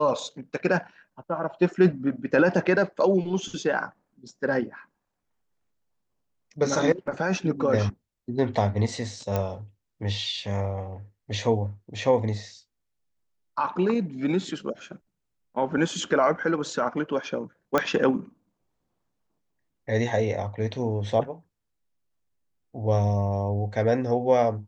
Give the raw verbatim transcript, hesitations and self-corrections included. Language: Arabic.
خلاص انت كده هتعرف تفلت بثلاثه كده في اول نص ساعه مستريح. بس ما غير ما فيهاش نقاش. السيزون بتاع فينيسيوس آه، مش آه، مش هو مش هو فينيسيوس. عقليه فينيسيوس وحشه. هو فينيسيوس كلاعب حلو بس عقليته وحشه قوي وحشه قوي. هي دي حقيقة، عقليته صعبة و... وكمان هو